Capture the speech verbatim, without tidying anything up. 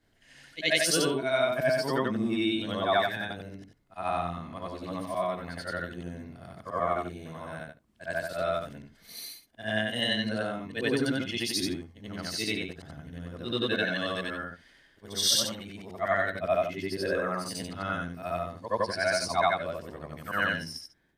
I, I still, uh, fast forward movie, you know, Yap happened, um, when I was a young father, when I started doing uh, karate and all that, that stuff, and, uh, and um, it was in jiu-jitsu in New York City at the time, you know, a little bit I know there were, there were so many people who heard about jiu-jitsu that were around the same time, uh, Brooks has some Yap for friends,